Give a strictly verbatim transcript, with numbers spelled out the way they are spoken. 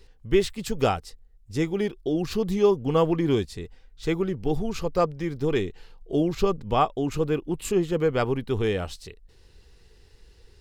বেশ কিছু গাছ, যেগুলির ঔষধীয় গুণাবলী রয়েছে, সেগুলি বহু শতাব্দীর ধরে ঔষধ বা ঔষধের উৎস হিসেবে ব্যবহৃত হয়ে আসছে